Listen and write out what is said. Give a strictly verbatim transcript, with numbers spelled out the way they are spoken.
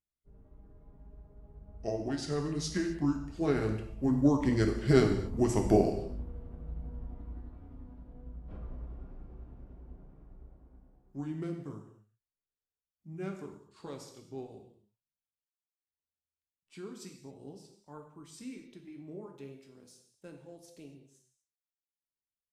Always have an escape route planned when working in a pen with a bull. Remember, never trust a bull. Jersey bulls are perceived to be more dangerous than Holsteins.